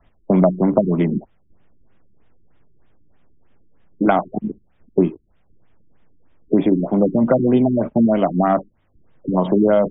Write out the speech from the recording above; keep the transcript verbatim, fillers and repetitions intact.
Fundación Carolina. La, sí, sí, sí, la Fundación Carolina es como la más conocida